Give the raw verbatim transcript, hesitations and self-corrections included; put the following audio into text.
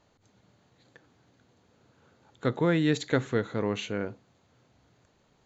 какое есть кафе хорошее